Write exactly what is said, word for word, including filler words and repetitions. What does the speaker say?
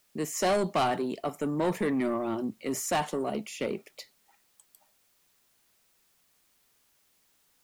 The cell body of the motor neuron is satellite-shaped.